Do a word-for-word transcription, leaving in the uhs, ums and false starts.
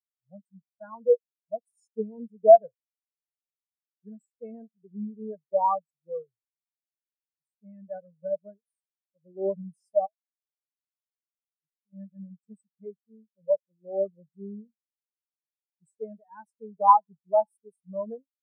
Once we've found it, let's stand together. We're going to stand for the reading of God's Word. Stand out of reverence for the Lord Himself. We stand in anticipation for what the Lord will do. We stand asking God to bless this moment